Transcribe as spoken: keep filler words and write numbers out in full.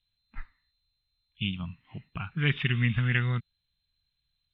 Így van, hoppá. Ez egyszerű, mint amire gond.